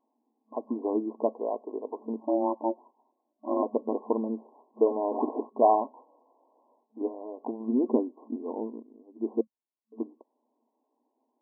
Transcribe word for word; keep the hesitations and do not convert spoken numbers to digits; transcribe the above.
ať už z hlediska kreativy, nebo si myslím, že ta performance filmu jako česká je jako vynikající, jo. Když se